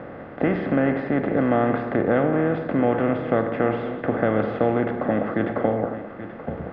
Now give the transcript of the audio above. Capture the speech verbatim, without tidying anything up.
This makes it amongst the earliest modern structures to have a solid concrete core.